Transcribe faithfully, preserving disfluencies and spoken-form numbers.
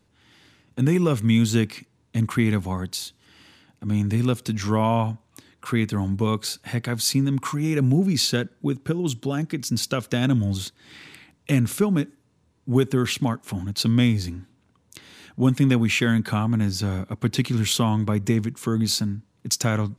And they love music and creative arts. I mean, they love to draw, create their own books. Heck, I've seen them create a movie set with pillows, blankets, and stuffed animals and film it with their smartphone. It's amazing. One thing that we share in common is a, a particular song by David Ferguson. It's titled